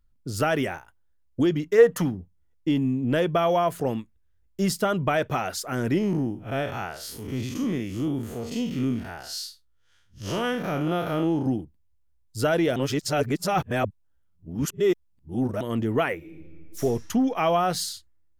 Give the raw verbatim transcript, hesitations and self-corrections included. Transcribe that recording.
Zaria, wey be A two in Naibawa from Eastern Bypass and Ring Bypass Road. Zaria on the right for two hours